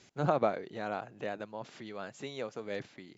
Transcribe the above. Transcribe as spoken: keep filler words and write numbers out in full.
no lah but ya lah they are the more free one Xin Yi also very free